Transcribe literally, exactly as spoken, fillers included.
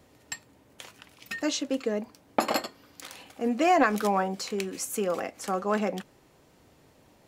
That should be good. And then I'm going to seal it. So I'll go ahead and